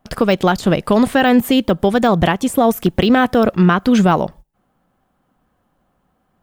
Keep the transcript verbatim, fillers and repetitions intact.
Na tlačovej konferencii to povedal bratislavský primátor Matúš Valo.